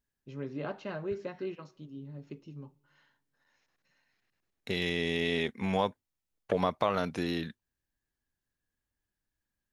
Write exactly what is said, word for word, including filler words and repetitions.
Et je me dis, ah tiens, oui, c'est intelligent ce qu'il dit, hein, effectivement. Et moi, pour ma part, l'un des